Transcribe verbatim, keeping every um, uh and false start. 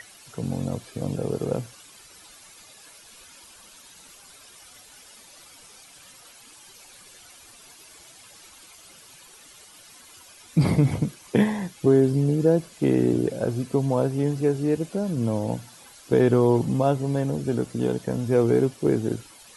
como una opción, la verdad. Pues mira que así como a ciencia cierta, no, pero más o menos de lo que yo alcancé a ver, pues es